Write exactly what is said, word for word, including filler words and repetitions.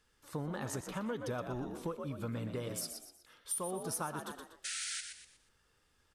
Film as a camera double for Eva Mendes. Saul decided to